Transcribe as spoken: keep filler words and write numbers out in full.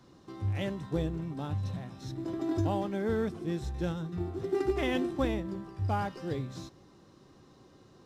And when my task on earth is done, and when by grace